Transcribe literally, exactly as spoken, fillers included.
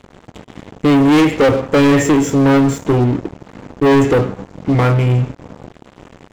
He gives the pair six months to raise the money.